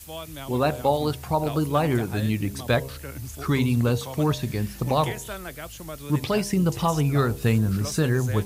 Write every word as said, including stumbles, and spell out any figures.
Well, that ball is probably lighter than you'd expect, creating less force against the bottle. Replacing the polyurethane in the center with